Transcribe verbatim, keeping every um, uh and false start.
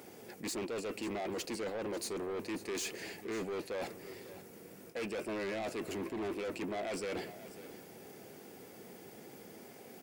Viszont az, aki már most tizenharmadszor volt itt, és ő volt a egyetlen olyan játékosunk pillanatnyilag, aki már ezer